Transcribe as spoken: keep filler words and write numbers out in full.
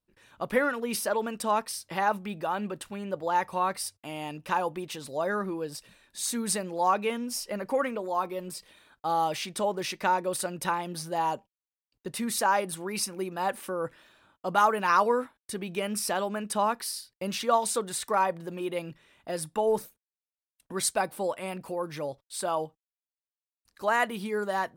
Apparently, settlement talks have begun between the Blackhawks and Kyle Beach's lawyer, who is Susan Loggins. And according to Loggins, uh, she told the Chicago Sun-Times that the two sides recently met for about an hour to begin settlement talks. And she also described the meeting as both respectful and cordial. So, glad to hear that